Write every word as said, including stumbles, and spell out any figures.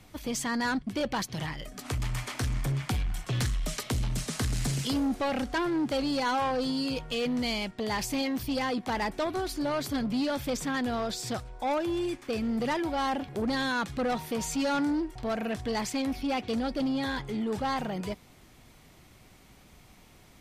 Diocesana de Pastoral. Importante día hoy en eh, Plasencia y para todos los diocesanos. Hoy tendrá lugar una procesión por Plasencia que no tenía lugar de